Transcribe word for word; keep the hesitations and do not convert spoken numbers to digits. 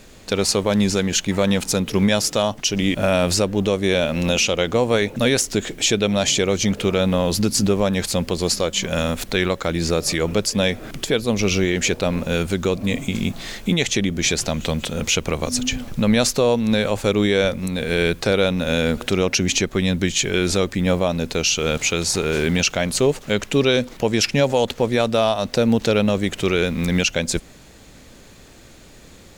Interesowani zamieszkiwaniem w centrum miasta, czyli w zabudowie szeregowej. No jest tych siedemnaście rodzin, które no zdecydowanie chcą pozostać w tej lokalizacji obecnej. Twierdzą, że żyje im się tam wygodnie i, i nie chcieliby się stamtąd przeprowadzać. No miasto oferuje teren, który oczywiście powinien być zaopiniowany też przez mieszkańców, który powierzchniowo odpowiada temu terenowi, który mieszkańcy